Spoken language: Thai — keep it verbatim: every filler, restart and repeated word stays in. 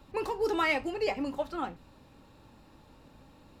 มึงคบกูทำไมอ่ะกูไม่ได้อยากให้มึงคบซะหน่อย